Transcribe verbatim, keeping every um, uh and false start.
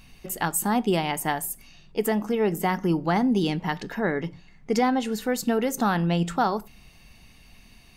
outside the I S S. It's unclear exactly when the impact occurred. The damage was first noticed on May twelfth.